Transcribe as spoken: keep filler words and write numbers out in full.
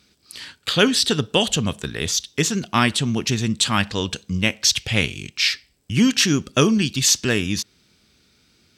Close to the bottom of the list is an item which is entitled Next Page. YouTube only displays